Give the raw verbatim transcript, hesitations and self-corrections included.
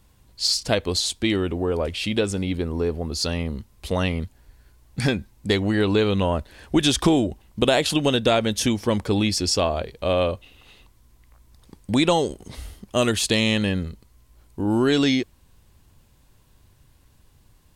type of spirit where like she doesn't even live on the same plane that we're living on, which is cool. But I actually want to dive into from Khaleesi's side. Uh, we don't understand and really